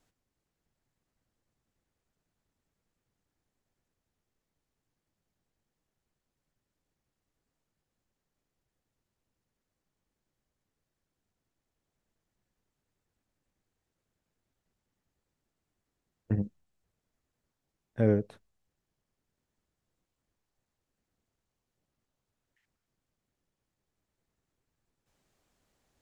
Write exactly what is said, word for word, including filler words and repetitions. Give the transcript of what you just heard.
Hı. Evet.